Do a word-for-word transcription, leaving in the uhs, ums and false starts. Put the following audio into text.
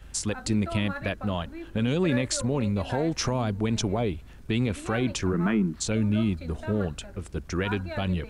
slept in the camp that night, and early next morning the whole tribe went away, being afraid to remain so near the haunt of the dreaded Bunyip.